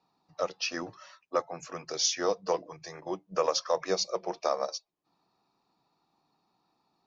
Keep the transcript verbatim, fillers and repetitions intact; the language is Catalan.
Arxiu la confrontació del contingut de les còpies aportades.